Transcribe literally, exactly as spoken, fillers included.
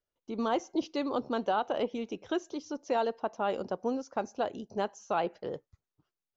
Die meisten Stimmen und Mandate erhielt die Christlich-Soziale Partei unter Bundeskanzler Ignaz Seipel.